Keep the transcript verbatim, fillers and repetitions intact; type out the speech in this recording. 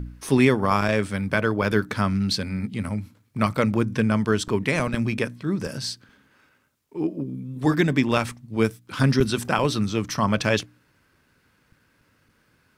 fully arrive and better weather comes and, you know, knock on wood, the numbers go down and we get through this, we're going to be left with hundreds of thousands of traumatized